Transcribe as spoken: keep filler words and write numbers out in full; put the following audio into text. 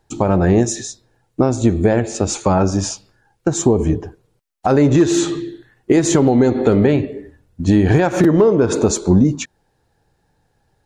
paranaenses nas diversas fases da sua vida. Além disso, esse é o momento também de, reafirmando estas políticas,